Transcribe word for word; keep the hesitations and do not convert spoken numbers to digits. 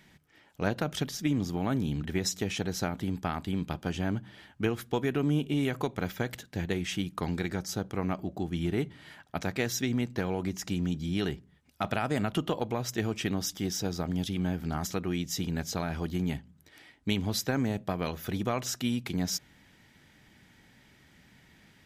Léta před svým zvolením dvě stě šedesátým pátým papežem byl v povědomí i jako prefekt tehdejší Kongregace pro nauku víry a také svými teologickými díly. A právě na tuto oblast jeho činnosti se zaměříme v následující necelé hodině. Mým hostem je Pavel Frývaldský, kněz.